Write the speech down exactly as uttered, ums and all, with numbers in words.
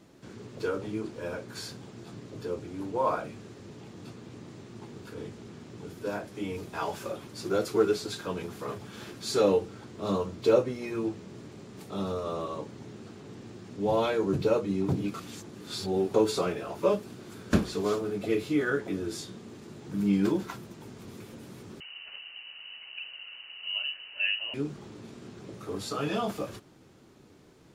W X, W Y. Okay, with that being alpha. So that's where this is coming from. So um, W uh, Y over W equals cosine alpha. So what I'm going to get here is mu, mu cosine alpha.